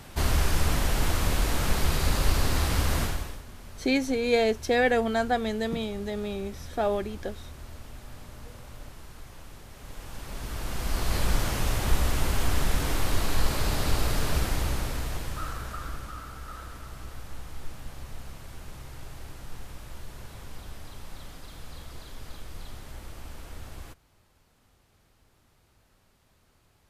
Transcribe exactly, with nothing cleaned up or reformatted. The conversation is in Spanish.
Sí, sí, es chévere, es una también de, mi, de mis favoritos.